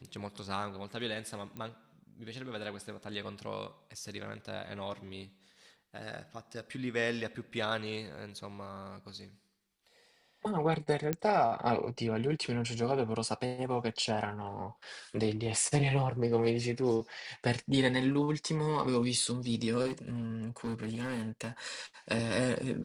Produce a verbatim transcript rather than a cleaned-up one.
c'è molto sangue, molta violenza, ma, ma mi piacerebbe vedere queste battaglie contro esseri veramente enormi, eh, fatte a più livelli, a più piani, eh, insomma, così. Ma guarda, in realtà, ah, oddio, agli ultimi non ci ho giocato, però sapevo che c'erano degli esseri enormi, come dici tu. Per dire, nell'ultimo avevo visto un video eh, in cui praticamente eh, eh,